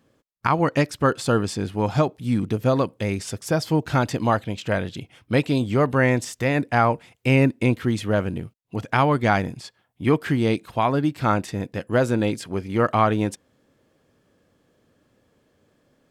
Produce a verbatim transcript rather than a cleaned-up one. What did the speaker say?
Our expert services will help you develop a successful content marketing strategy, making your brand stand out and increase revenue. With our guidance, you'll create quality content that resonates with your audience.